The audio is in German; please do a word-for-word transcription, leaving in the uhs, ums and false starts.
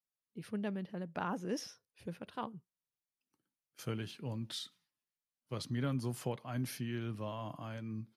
die fundamentale Basis für Vertrauen. Völlig. Und was mir dann sofort einfiel, war ein